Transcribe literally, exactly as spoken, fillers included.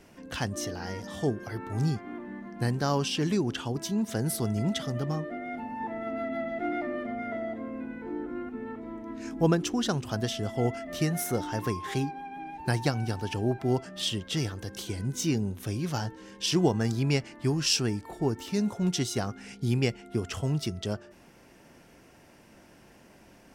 看起来厚而不腻，难道是六朝金粉所凝成的吗？我们初上船的时候，天色还未黑，那样样的柔波是这样的恬静委婉，使我们一面有水阔天空之想，一面又憧憬着